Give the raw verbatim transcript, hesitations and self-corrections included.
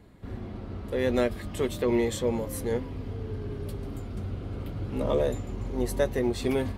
to jednak czuć tę mniejszą moc, nie? No ale niestety musimy